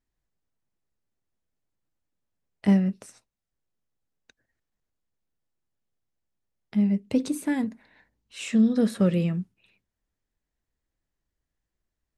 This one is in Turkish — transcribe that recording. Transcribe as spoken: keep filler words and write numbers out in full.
Evet. Evet. Peki sen şunu da sorayım.